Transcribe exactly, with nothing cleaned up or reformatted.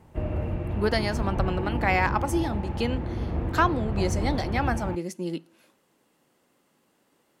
Gue tanya sama teman-teman kayak apa sih yang bikin kamu biasanya nggak nyaman sama diri sendiri.